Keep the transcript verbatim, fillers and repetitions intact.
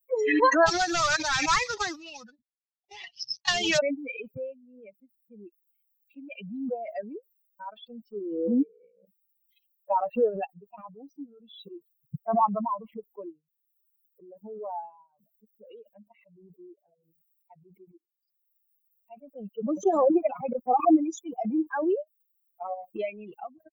والله انا انا عايزه تيمور. ايوه فيلم ايه تاني يا ستي؟ فيلم قديم بقى قوي، معرفش انت تعرفيه ولا لا، بتاع بوسي نور الشريف. طبعا ده معروف للكل، اللي هو اسمه ايه، انت حبيبي او حبيبي حاجه زي كده. بصي هقول لك على حاجه، صراحه ماليش في القديم قوي. اه يعني الابيض